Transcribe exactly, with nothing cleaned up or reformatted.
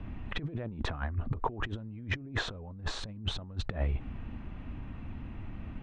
Active at any time, the court is unusually so on this same summer's day.